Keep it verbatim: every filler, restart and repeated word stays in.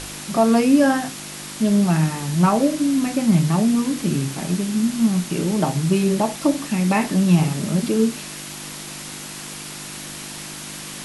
có lý á, nhưng mà nấu mấy cái này nấu nướng thì phải đến kiểu động viên đốc thúc hai bác ở nhà nữa chứ.